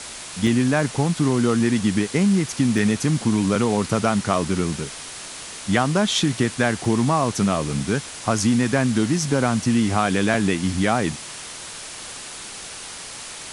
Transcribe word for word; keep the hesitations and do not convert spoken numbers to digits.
Gelirler kontrolörleri gibi en yetkin denetim kurulları ortadan kaldırıldı. Yandaş şirketler koruma altına alındı, hazineden döviz garantili ihalelerle ihya edildi.